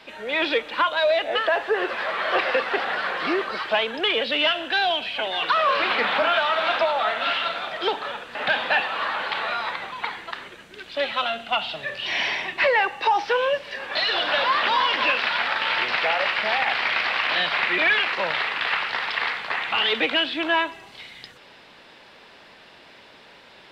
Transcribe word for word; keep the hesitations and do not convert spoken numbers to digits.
Music, hello, Edna. That's it. You could play me as a young girl, Sean. Oh, we could put it on in the barn. Look. Say hello, possums. Hello, possums. Isn't that gorgeous? You've got a cat. That's beautiful. Funny, because, you know,